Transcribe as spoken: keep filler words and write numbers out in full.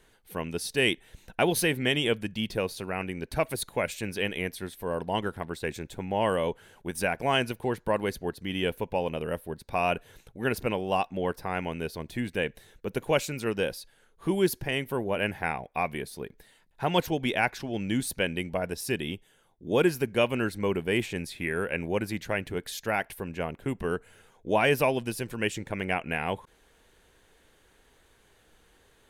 from the state. I will save many of the details surrounding the toughest questions and answers for our longer conversation tomorrow with Zach Lyons, of course, Broadway Sports Media, Football and Other F-Words pod. We're going to spend a lot more time on this on Tuesday, but the questions are this. Who is paying for what and how, obviously? How much will be actual new spending by the city? What is the governor's motivations here, and what is he trying to extract from John Cooper? Why is all of this information coming out now?